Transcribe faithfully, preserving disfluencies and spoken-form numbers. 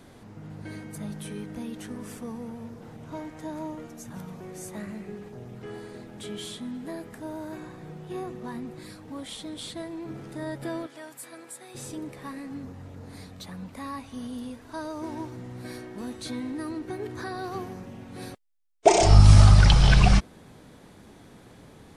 在举杯祝福后都走散，只是那个夜晚，我深深的都留藏在心坎。长大以后，我只能奔跑。